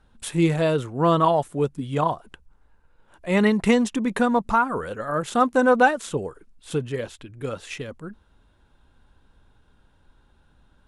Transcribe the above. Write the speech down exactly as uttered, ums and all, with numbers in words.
he has run off with the yacht and intends to become a pirate or something of that sort, suggested Gus Shepard.